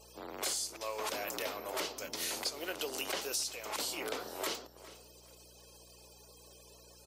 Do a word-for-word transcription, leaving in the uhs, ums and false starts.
slow that down a little bit. So I'm going to delete this down here.